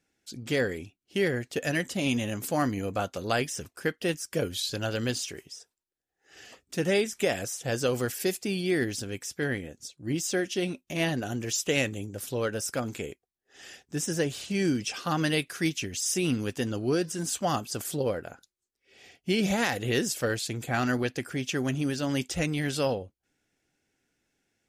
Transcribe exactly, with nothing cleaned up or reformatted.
Gary, here to entertain and inform you about the likes of cryptids, ghosts, and other mysteries. Today's guest has over fifty years of experience researching and understanding the Florida skunk ape. This is a huge hominid creature seen within the woods and swamps of Florida. He had his first encounter with the creature when he was only ten years old.